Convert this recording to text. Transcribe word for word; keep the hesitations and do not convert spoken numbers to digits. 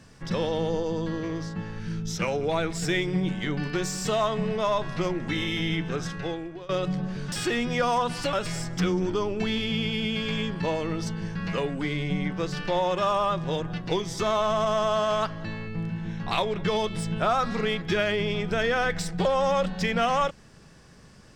So I'll sing you this song of the weaver's full worth. Sing your thirst to the weavers, the weavers forever, huzzah! Our goods every day they export in our